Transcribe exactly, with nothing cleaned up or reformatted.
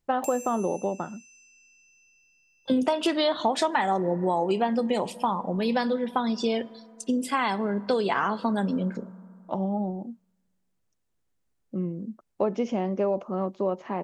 一般会放萝卜吧？嗯，但这边好少买到萝卜，我一般都没有放，我们一般都是放一些青菜或者是豆芽放在里面煮。哦，嗯，我之前给我朋友做菜，